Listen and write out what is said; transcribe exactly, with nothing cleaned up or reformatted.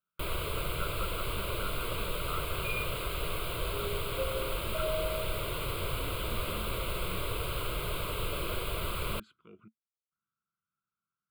Missbrauchen.